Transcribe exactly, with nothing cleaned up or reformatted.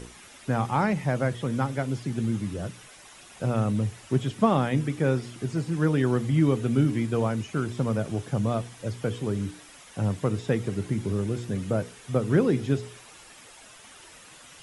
Now, I have actually not gotten to see the movie yet, um, which is fine because this isn't really a review of the movie, though I'm sure some of that will come up, especially uh, for the sake of the people who are listening. But, but really just